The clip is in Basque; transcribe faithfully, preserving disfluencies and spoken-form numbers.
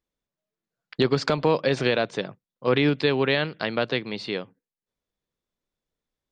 Jokoz kanpo ez geratzea, hori dute gurean hainbatek misio.